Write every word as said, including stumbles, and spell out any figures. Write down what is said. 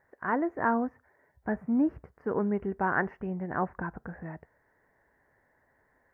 alles aus, was nicht zur unmittelbar anstehenden Aufgabe gehört.